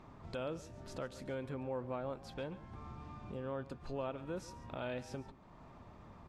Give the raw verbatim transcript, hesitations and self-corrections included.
does, it starts to go into a more violent spin. In order to pull out of this, I simply